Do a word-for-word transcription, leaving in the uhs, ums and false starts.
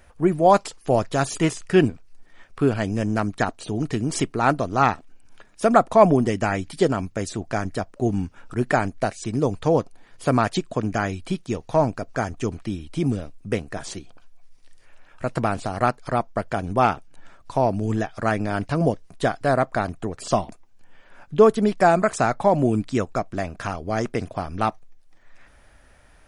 Rewards for Justice ขึ้นเพื่อให้เงินนำจับสูงถึงสิบล้านดอลลาร์สำหรับข้อมูลใดๆที่จะนำไปสู่การจับกุมหรือการตัดสินลงโทษสมาชิกคนใดที่เกี่ยวข้องกับการโจมตีที่เมืองเบงกาซีรัฐบาลสหรัฐรับประกันว่าข้อมูลและรายงานทั้งหมดจะได้รับการตรวจสอบโดยจะมีการรักษาข้อมูลเกี่ยวกับแหล่งข่าวไว้เป็นความลับ